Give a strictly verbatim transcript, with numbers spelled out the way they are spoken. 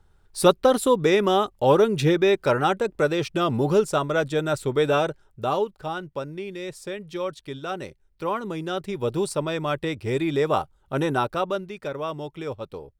સત્તરસો બેમાં, ઔરંગઝેબે કર્ણાટક પ્રદેશના મુઘલ સામ્રાજ્યના સુબેદાર દાઉદ ખાન પન્નીને સેન્ટ જ્યોર્જ કિલ્લાને ત્રણ મહિનાથી વધુ સમય માટે ઘેરી લેવા અને નાકાબંધી કરવા મોકલ્યો હતો.